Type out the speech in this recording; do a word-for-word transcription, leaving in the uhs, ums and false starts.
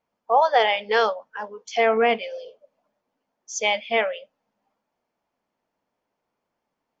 "All that I know I will tell readily," said Harry.